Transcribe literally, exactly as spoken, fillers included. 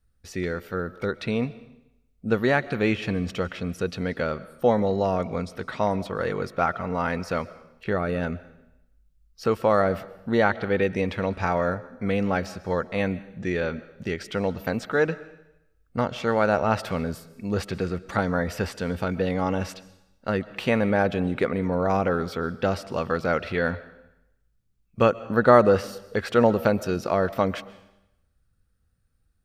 See here for thirteen. The reactivation instruction said to make a formal log once the comms array was back online, so here I am. So far I've reactivated the internal power, main life support, and the, uh, the external defense grid. Not sure why that last one is listed as a primary system, if I'm being honest. I can't imagine you get many marauders or dust lovers out here. But regardless, external defenses are function-